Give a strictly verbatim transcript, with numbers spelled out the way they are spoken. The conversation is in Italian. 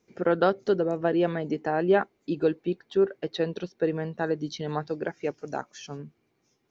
Prodotto da Bavaria Media Italia, Eagle Picture e Centro Sperimentale di Cinematografia Production.